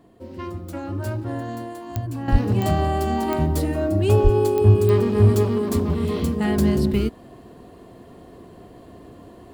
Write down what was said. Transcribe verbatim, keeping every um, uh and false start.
From a man I get to meet, I must be